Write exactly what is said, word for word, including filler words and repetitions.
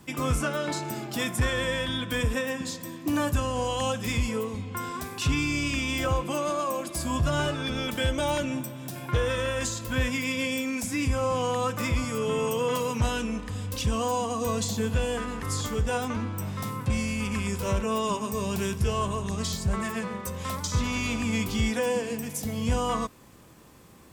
گذشت که دل بهش ندادی و کی آورد تو قلب من عشق به این زیادی و من که عاشقت شدم بیقرار داشتنت چی گیرت میاد.